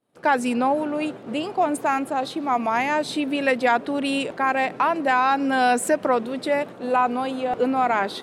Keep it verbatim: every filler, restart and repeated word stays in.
Cazinoului din Constanța și Mamaia și vilegiaturii care an de an se produce la noi în oraș.